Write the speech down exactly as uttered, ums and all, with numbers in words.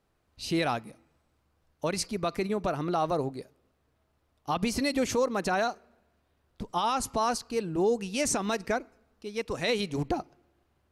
शेर आ गया और इसकी बकरियों पर हमलावर हो गया। अब इसने जो शोर मचाया तो आसपास के लोग ये समझकर कि ये तो है ही झूठा,